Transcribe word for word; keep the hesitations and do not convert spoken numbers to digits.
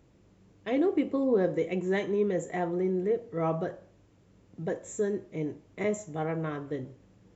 I know people who have the exact name as Evelyn Lip Robert Ibbetson and S Varathan